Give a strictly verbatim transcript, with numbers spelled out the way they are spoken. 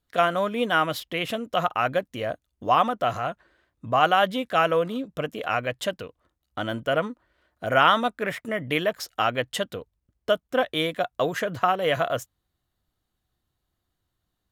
कानोली नाम स्टेशन् तः आगत्य वामतः बालाजिकालोनी प्रति आगच्छतु, अनन्तरं रामकृष्णडिलक्स् आगच्छतु, तत्र एक औषधालयः अस्ति।